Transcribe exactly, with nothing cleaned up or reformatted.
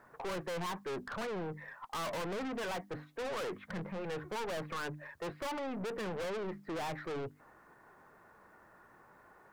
Of course, they have to clean, uh, or maybe they're like the storage containers for restaurants. There's so many different ways to actually